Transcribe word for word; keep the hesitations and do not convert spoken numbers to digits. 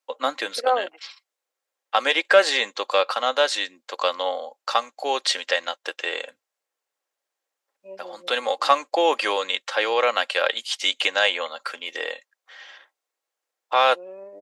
なんていうんですかね。アメリカ人とかカナダ人とかの観光地みたいになってて、本当にもう観光業に頼らなきゃ生きていけないような国で、パー